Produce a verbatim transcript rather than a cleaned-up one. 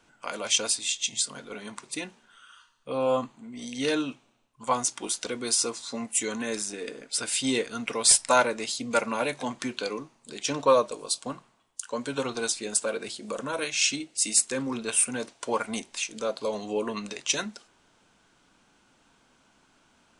hai la șase și cinci să mai dormim puțin. El, v-am spus, trebuie să funcționeze, să fie într-o stare de hibernare, computerul. Deci, încă o dată vă spun, computerul trebuie să fie în stare de hibernare și sistemul de sunet pornit și dat la un volum decent.